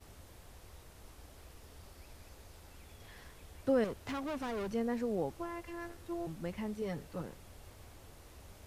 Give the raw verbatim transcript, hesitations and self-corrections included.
对，他会发邮件，但是我过来看就没看见。对，